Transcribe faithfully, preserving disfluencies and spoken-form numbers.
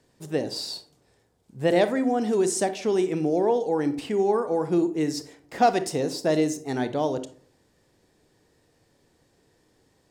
this, that everyone who is sexually immoral or impure or who is covetous, that is, an idolater,